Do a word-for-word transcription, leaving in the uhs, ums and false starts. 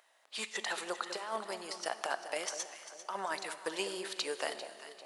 You should have looked down when you said that, Bess. I might have believed you then.